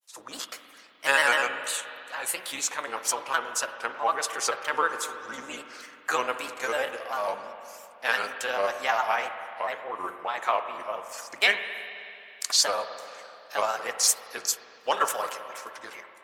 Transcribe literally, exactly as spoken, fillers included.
It's a week, and I think he's coming up sometime in September, August or September, and it's really gonna be good. Um, and uh, yeah, I, I ordered my copy of the game, so uh, it's it's wonderful. I can't wait for it to get here.